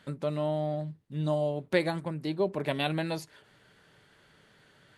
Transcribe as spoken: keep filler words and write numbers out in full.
Tanto no, no pegan contigo, porque a mí al menos